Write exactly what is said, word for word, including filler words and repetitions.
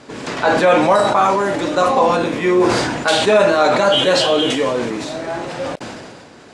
At yun, more power, good luck to all of you. At yun, uh, God bless all of you always.